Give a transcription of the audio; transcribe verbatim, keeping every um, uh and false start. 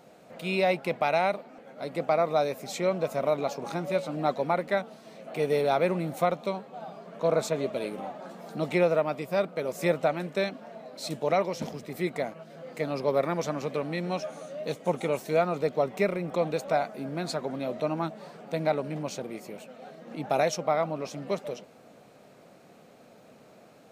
Aquí hay que parar, hay que parar la decisión de cerrar las urgencias en una comarca que de haber un infarto corre serio peligro. No quiero dramatizar, pero ciertamente, si por algo se justifica que nos gobernemos a nosotros mismos, es porque los ciudadanos de cualquier rincón de esta inmensa comunidad autónoma tengan los mismos servicios. Y para eso pagamos los impuestos.